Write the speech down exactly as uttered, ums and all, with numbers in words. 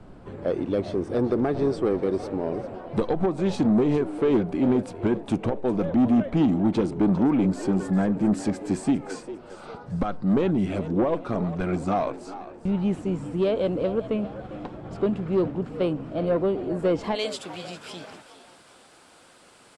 uh, elections, and the margins were very small. The opposition may have failed in its bid to topple the B D P, which has been ruling since nineteen sixty-six. But many have welcomed the results. U D C is here and everything is going to be a good thing, and you're going, it's a challenge to B D P.